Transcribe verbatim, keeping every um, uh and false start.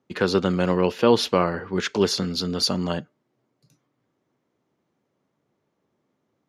because of the mineral feldspar which glistens in the sunlight.